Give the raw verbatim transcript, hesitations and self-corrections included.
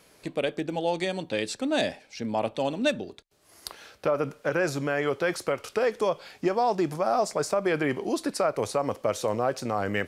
par epidemiologiem un teica, ka nē, šim maratonam nebūtu. Tātad, rezumējot ekspertu teikto, ja valdība vēlas, lai sabiedrība uzticētos amatpersonu aicinājumiem,